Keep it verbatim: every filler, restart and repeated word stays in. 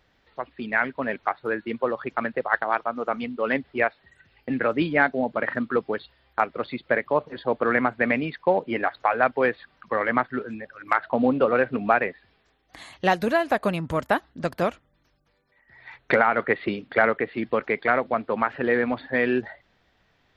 Al final, con el paso del tiempo, lógicamente va a acabar dando también dolencias en rodilla, como por ejemplo pues artrosis precoces o problemas de menisco, y en la espalda pues problemas, el más común, dolores lumbares. ¿La altura del tacón importa, doctor? Claro que sí, claro que sí, porque claro, cuanto más elevemos el,